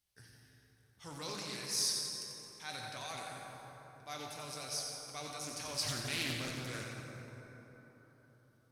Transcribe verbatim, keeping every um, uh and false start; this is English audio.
Herodias had a daughter. The Bible tells us, the Bible doesn't tell us her name, but the